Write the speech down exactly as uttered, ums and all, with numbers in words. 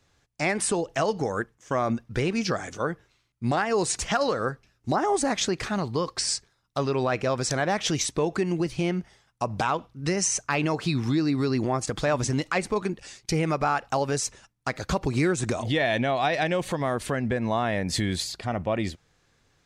Ansel Elgort from Baby Driver, Miles Teller. Miles actually kind of looks a little like Elvis, and I've actually spoken with him about this. I know he really, really wants to play Elvis, and I've spoken to him about Elvis like a couple years ago. Yeah, no, I, I know from our friend Ben Lyons, who's kind of buddies